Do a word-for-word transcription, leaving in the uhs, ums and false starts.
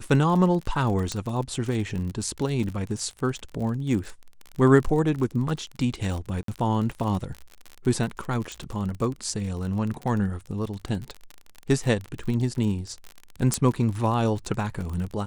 Phenomenal powers of observation displayed by this firstborn youth were reported with much detail by the fond father, who sat crouched upon a boat sail in one corner of the little tent, his head between his knees, and smoking vile tobacco in a black